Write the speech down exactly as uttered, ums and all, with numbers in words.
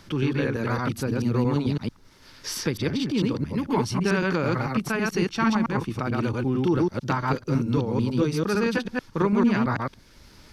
turile de rapiță din România. Specialiștii din domeniu consideră că rapița este cea mai profitabilă cultură, dacă în două mii doisprezece România